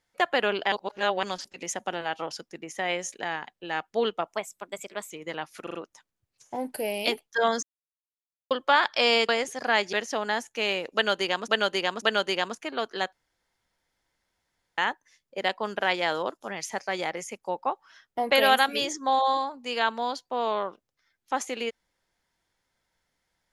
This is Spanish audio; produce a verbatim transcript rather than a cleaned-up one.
pero el agua no se utiliza para el arroz, se utiliza es la, la pulpa, pues, por decirlo así, de la fruta. Ok. Entonces, pulpa, eh, pues, rayar personas que, bueno, digamos, bueno, digamos, bueno, digamos que lo, la era con rallador, ponerse a rallar ese coco, okay, pero ahora sí. mismo, digamos, por facilidad